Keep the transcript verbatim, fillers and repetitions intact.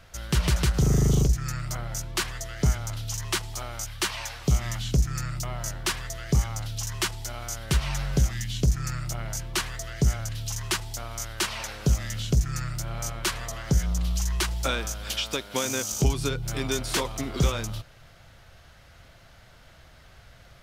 Ey, steck meine Hose in den Socken rein.